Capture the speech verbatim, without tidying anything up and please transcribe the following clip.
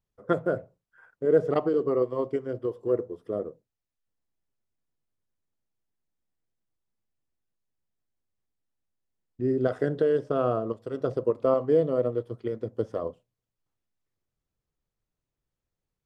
Eres rápido, pero no tienes dos cuerpos, claro. ¿Y la gente esa, los treinta se portaban bien o eran de estos clientes pesados?